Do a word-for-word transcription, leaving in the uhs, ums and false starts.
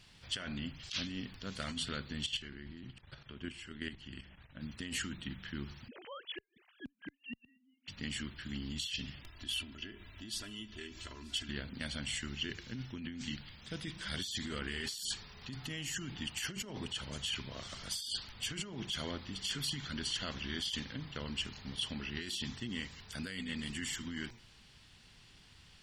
자니 아니 다 담슬라 댄시베기 또도 쇼게기 아니 댄슈디 퓨 댄슈 퓨인시 디숨브제 디산이테 겨울칠이야 야산 슈제 엔 군둥기 타디 가르치기어레스 디 댄슈디 추조고 자와치르 바스 추조고 자와디 칠시 칸데 차브레스 엔 겨울칠 뭐 소므레스 딩에 단다이네 nen주 슈구유